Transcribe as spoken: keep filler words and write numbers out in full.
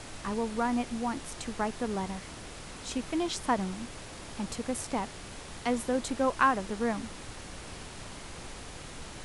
I will run at once to write the letter." She finished suddenly, and took a step, as though to go out of the room.